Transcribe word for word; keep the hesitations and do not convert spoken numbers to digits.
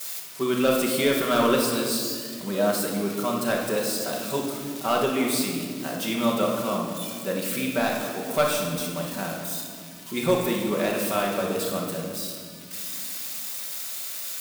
We would love to hear from our listeners, and we ask that you would contact us at hope r w c at gmail dot com with any feedback or questions you might have. We hope that you were edified by this content.